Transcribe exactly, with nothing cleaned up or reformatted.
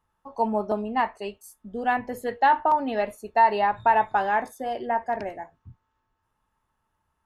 como dominatrix durante su etapa universitaria para pagarse la carrera.